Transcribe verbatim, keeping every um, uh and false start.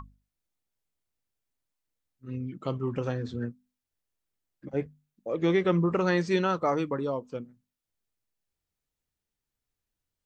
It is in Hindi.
कंप्यूटर साइंस में भाई, और क्योंकि कंप्यूटर साइंस ही ना काफी बढ़िया ऑप्शन है।